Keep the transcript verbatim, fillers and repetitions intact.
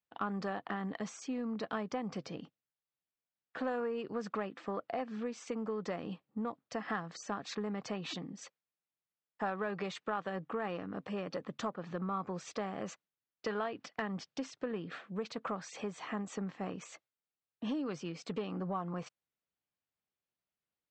under an assumed identity. Chloe was grateful every single day not to have such limitations. Her roguish brother Graham appeared at the top of the marble stairs, delight and disbelief writ across his handsome face. He was used to being the one with